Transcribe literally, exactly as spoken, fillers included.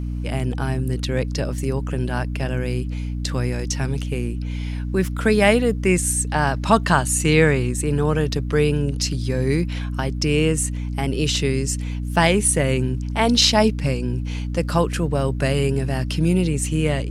and I'm the director of the Auckland Art Gallery, Toyo Tamaki. We've created this uh, podcast series in order to bring to you ideas and issues facing and shaping the cultural well-being of our communities here